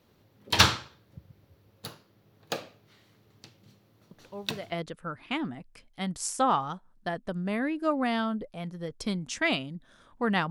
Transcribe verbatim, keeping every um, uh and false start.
Over the edge of her hammock and saw that the merry-go-round and the tin train were now